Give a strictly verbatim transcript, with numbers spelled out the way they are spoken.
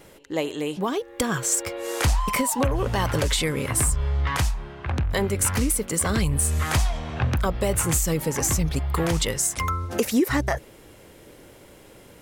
lately. Why dusk? Because we're all about the luxurious and exclusive designs. Our beds and sofas are simply gorgeous. If you've had that